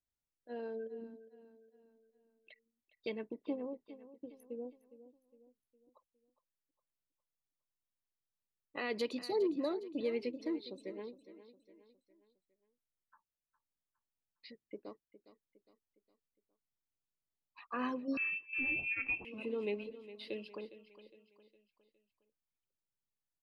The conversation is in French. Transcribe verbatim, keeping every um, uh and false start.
Euh, il y en a beaucoup, hein. Je sais pas. Ah, Jackie Chan, non? Il y avait Jackie Chan, je sais rien. Je sais pas. Ah oui, non, mais oui, je, je connais.